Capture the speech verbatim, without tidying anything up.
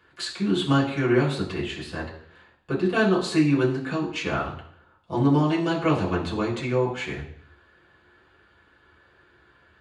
"Excuse my curiosity," she said, "but did I not see you in the coach-yard on the morning my brother went away to Yorkshire?"